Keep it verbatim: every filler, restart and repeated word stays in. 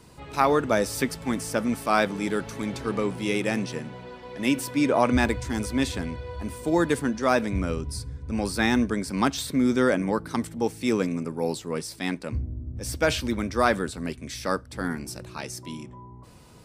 Powered by a six point seven five liter twin-turbo V eight engine, an eight speed automatic transmission, and four different driving modes, the Mulsanne brings a much smoother and more comfortable feeling than the Rolls-Royce Phantom, especially when drivers are making sharp turns at high speed.